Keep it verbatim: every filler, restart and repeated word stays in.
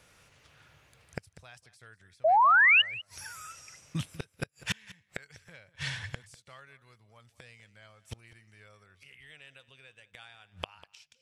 It's plastic surgery, so maybe you were right. It started with one thing, and now it's leading the others. Yeah, you're going to end up looking at that guy on Botched.